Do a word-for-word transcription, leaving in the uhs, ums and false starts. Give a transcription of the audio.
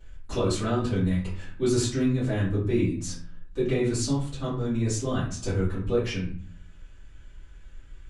Close round her neck was a string of amber beads that gave a soft, harmonious light to her complexion.